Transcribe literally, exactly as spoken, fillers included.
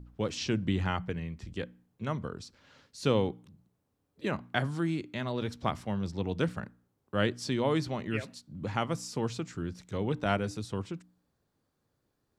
what should be happening to get numbers. So, you know, every analytics platform is a little different, right? So you always want your yep. have a source of truth, go with that as a source of